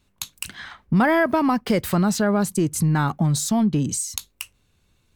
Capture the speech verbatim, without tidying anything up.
Mararaba Market for Nasarawa State na on Sundays.